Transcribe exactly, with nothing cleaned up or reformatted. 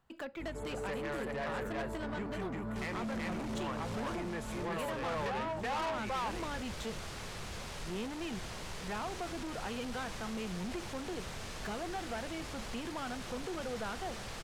கட்டிடத்தை அடைந்து ஆசனத்தில் அமர்ந்ததும் அவர் மாறிற்று. ஏனெனில் ராவ் பகதூர் ஐயங்கார் தம்மை முந்திக் கொண்டு கவர்னர் வரவேற்பு தீர்மானம் கொண்டு வருவதாக